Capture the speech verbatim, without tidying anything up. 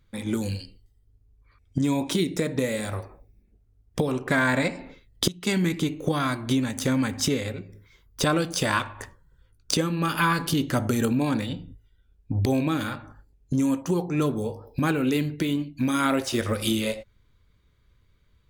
i lum nyo ki te dero pol kare kikeme ki kwa gin acama acel calo cak cam ma a ki kabedo moni boma nyo twok lobo ma lulim piny maro cito iye.